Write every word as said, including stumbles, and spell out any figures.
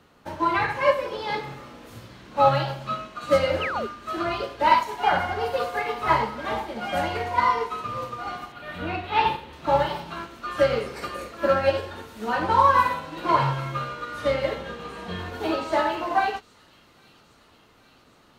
Point our toes again. Point, two, three, back to first. Let me see pretty toes. Madison, show me your toes. Here, Kate. Point, two, three, one more. Point, two. Can you show me the right?